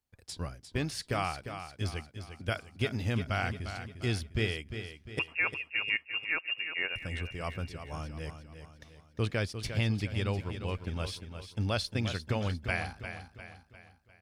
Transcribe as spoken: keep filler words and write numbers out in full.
It's, right. It's Ben Scott, Scott is a, is a that getting him getting back him is back is big. big, big. Things with the offensive line, Nick. Those guys, Those guys tend to get overlooked unless unless, unless things unless are going bad. bad.